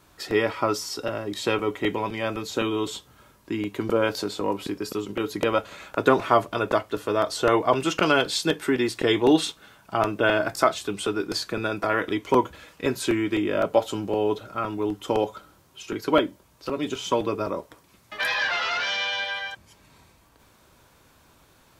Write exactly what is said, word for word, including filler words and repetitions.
here has a servo cable on the end, and so does the converter, so obviously this doesn't go together. I don't have an adapter for that, so I'm just going to snip through these cables and uh, attach them so that this can then directly plug into the uh, bottom board, and we'll talk straight away. So let me just solder that up.